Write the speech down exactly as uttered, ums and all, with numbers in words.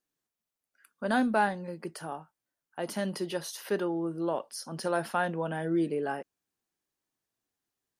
When I'm buying a guitar, I tend to just fiddle with lots until I find one I really like.